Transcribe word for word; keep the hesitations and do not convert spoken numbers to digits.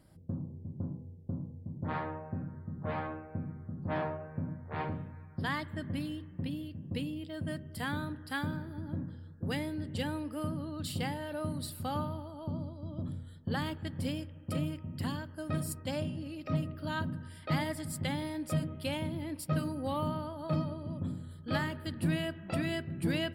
Like the beat, beat, beat of the tom-tom when the jungle shadows fall. Like the tick, tick, tock of the stately clock as it stands against the wall. Like the drip, drip, drip